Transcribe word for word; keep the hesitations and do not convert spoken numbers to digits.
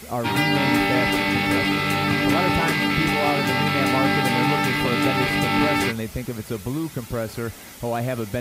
are remanufactured compressors. A lot of times people out in the reman market and they're looking for a Bendix compressor and they think if it's a blue compressor, oh, I have a Bendix